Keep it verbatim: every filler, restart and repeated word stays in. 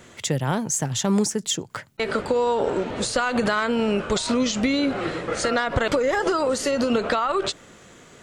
Hčera Saša Musečuk. Kako vsak dan po službi se najprej pojedu, usedu na kavč.